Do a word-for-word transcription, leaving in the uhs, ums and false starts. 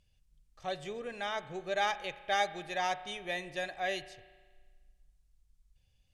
खजूर ना घूघरा एकटा गुजराती व्यञ्जन अछि।